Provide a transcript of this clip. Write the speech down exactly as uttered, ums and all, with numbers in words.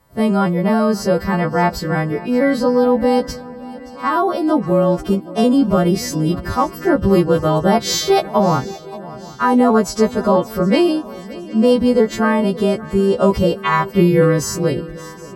thing on your nose so it kind of wraps around your ears a little bit. How in the world can anybody sleep comfortably with all that shit on? I know it's difficult for me. Maybe they're trying to get the, okay, after you're asleep.